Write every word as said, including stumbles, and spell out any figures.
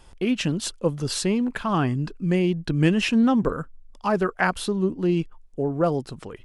Agents of the same kind may diminish in number, either absolutely or relatively.